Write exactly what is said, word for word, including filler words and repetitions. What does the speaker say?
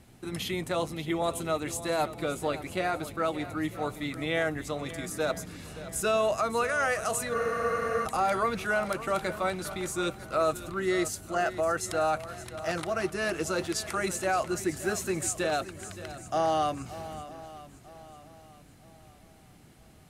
The machine tells me he wants another step because like the cab is probably three, four feet in the air and there's only two steps. So I'm like, all right, I'll see what I rummage around in my truck. I find this piece of, of three eighths flat bar stock, and what I did is I just traced out this existing step. Um,